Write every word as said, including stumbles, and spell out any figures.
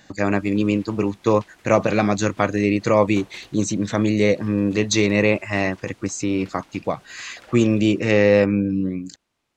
che è un avvenimento brutto, però per la maggior parte dei ritrovi in, in famiglie mh, del genere è per questi fatti qua. Quindi ehm,